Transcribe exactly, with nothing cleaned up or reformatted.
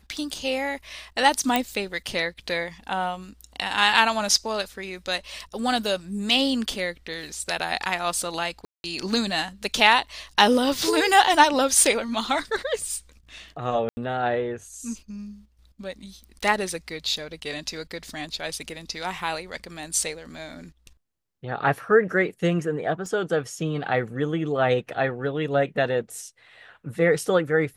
pink hair. That's my favorite character. Um, I, I don't want to spoil it for you, but one of the main characters that I, I also like would be Luna, the cat. I love Luna and I love Sailor Mars. Oh, nice. hmm But y- that is a good show to get into, a good franchise to get into. I highly recommend Sailor Moon. Yeah, I've heard great things in the episodes I've seen. I really like I really like that it's very still like very